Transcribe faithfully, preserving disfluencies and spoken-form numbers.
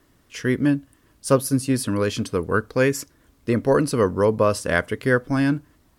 treatment, substance use in relation to the workplace, the importance of a robust aftercare plan,